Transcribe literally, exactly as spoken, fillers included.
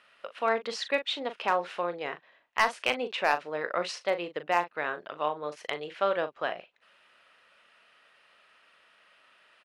For a description of California, ask any traveler or study the background of almost any photoplay.